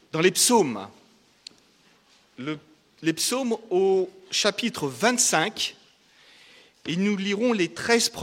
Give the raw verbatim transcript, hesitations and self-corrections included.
Dans les psaumes, le, les psaumes au chapitre vingt-cinq, et nous lirons les treize